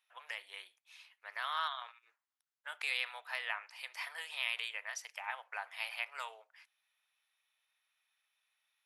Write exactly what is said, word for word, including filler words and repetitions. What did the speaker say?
vấn đề gì, mà nó nó kêu em ok làm thêm tháng thứ hai đi rồi nó sẽ trả một lần hai tháng luôn.